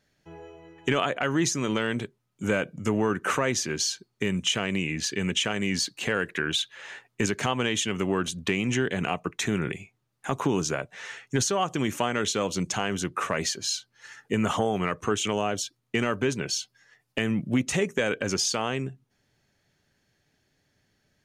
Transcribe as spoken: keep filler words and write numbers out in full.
You know, I, I recently learned that the word crisis in Chinese, in the Chinese characters, is a combination of the words danger and opportunity. How cool is that? You know, so often we find ourselves in times of crisis, in the home, in our personal lives, in our business. And we take that as a sign